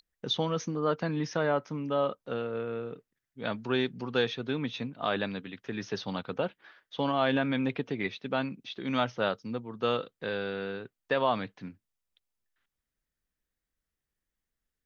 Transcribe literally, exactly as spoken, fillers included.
E, sonrasında zaten lise hayatımda e, yani burayı burada yaşadığım için ailemle birlikte lise sona kadar. Sonra ailem memlekete geçti. Ben işte üniversite hayatında burada e, devam ettim.